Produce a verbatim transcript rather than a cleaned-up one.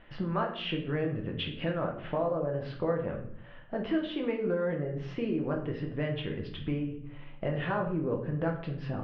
is much chagrined that she cannot follow and escort him, until she may learn and see what this adventure is to be, and how he will conduct himself.